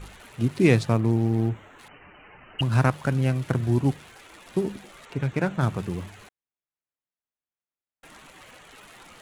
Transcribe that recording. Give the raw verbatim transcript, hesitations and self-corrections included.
Gitu ya, selalu mengharapkan yang terburuk tuh kira-kira kenapa tuh, Bang?